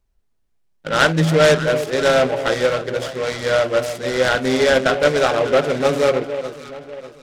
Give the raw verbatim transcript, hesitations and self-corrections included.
أنا عندي شوية أسئلة محيرة كده شوية، بس يعني هي تعتمد على وجهات النظر.